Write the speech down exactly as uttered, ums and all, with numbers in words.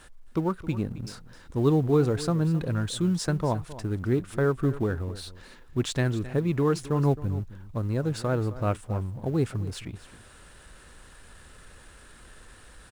The work begins. The little boys are summoned and are soon sent off to the great fireproof warehouse, which stands with heavy doors thrown open on the other side of the platform, away from the street.